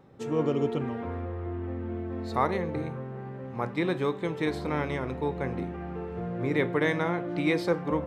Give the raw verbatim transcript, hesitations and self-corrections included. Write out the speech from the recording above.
చూడగలుగుతున్నావు. Sorry అండి, మధ్యలో జోక్యం చేస్తున్నానని అనుకోకండి. మీరు ఎప్పుడైనా టీఎస్ఎఫ్ గ్రూప్